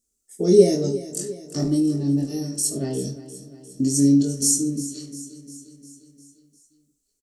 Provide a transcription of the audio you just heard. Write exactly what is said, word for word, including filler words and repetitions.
Foi ela, a menina, né, a Soraya, dizendo assim.